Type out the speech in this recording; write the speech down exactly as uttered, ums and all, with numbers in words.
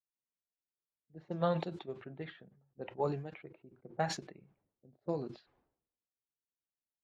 This amounted to a prediction that volumetric heat capacity in solids